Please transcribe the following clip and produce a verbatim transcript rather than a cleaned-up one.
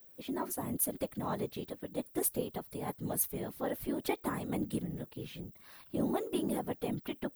of science and technology to predict the state of the atmosphere for a future time and given location. Human beings have attempted to